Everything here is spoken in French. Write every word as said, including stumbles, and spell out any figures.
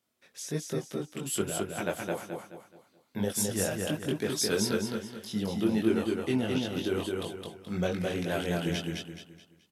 C'est un peu tout cela à la fois. Merci à toutes les personnes qui ont donné de leur énergie et de leur temps, malgré la réalité.